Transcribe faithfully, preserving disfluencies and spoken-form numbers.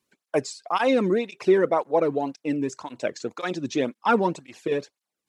it's I am really clear about what I want in this context of going to the gym. I want to be fit.